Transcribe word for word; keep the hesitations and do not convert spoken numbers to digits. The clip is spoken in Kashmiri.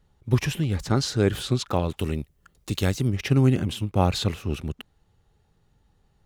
بہٕ چھس نہٕ یژھان صارِف سٕنز کال تُلٕنۍ تکیاز مےٚ چھنہٕ وُنہِ أمۍ سنٛد پارسل سوٗزمت۔